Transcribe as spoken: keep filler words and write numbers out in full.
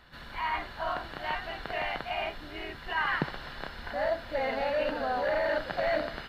En onze butter is nu klaar. De keuring wordt